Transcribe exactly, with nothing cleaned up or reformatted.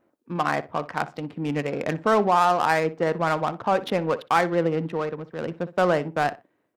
my podcasting community. And for a while I did one-on-one coaching, which I really enjoyed and was really fulfilling, but